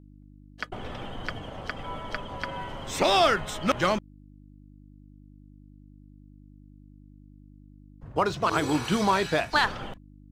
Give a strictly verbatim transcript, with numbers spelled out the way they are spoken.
Swords! No jump! What is my... I will do my best. Well...